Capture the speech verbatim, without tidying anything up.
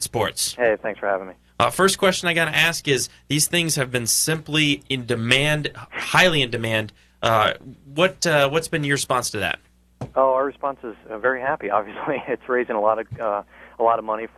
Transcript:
Sports. Hey, thanks for having me. Uh, first question I got to ask is, these things have been simply in demand, highly in demand. Uh, what, uh, what's been your response to that? Oh, our response is uh, very happy, obviously. It's raising a lot of uh, a lot of money